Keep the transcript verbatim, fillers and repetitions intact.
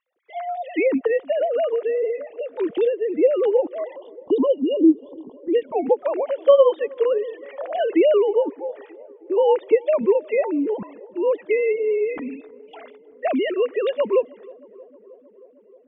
Culturas del diálogo. Les convocamos a todos los sectores al diálogo. Los que están bloqueando, los que... también los que les han bloqueado.